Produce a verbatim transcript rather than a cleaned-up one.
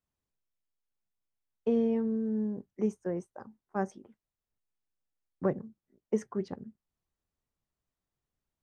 Em, listo, está fácil. Bueno, escúchame.